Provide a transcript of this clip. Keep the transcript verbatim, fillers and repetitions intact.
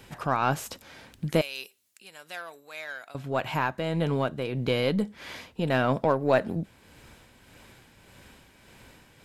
crossed, they, you know, they're aware of what happened and what they did, you know, or what